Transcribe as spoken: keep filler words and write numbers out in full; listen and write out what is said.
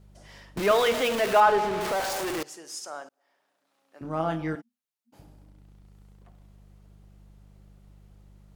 The only thing that God is impressed with is his Son. And Ron, you're